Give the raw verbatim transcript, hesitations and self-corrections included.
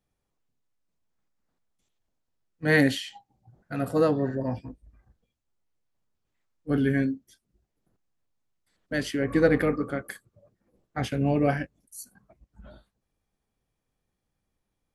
ماشي، هناخدها بالراحة. قول لي هند. ماشي، يبقى كده ريكاردو كاكا عشان هو الواحد.